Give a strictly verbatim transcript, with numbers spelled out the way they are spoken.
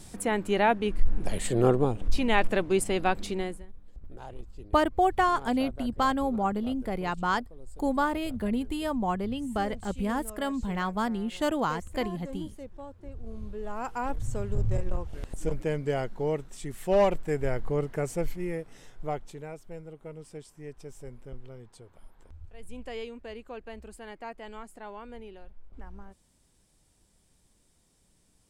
Antirabic? Da, și normal. Cine ar trebui să-i vaccineze? પરપોટા અને ટીપાનો modelling કર્યા બાદ કુમારે ગણિતીય મોડેલિંગ પર અભ્યાસક્રમ ભણાવવાની શરૂઆત કરી હતી. Suntem de acord și foarte de acord ca să fie vaccinați pentru că nu se știe ce se întâmplă niciodată. Prezintă ei un pericol pentru sănătatea noastră a oamenilor? Da,